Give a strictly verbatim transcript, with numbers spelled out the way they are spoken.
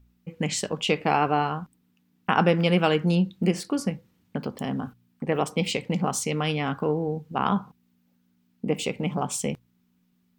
než se očekává, a aby měli validní diskuzi na to téma, kde vlastně všechny hlasy mají nějakou váhu, kde všechny hlasy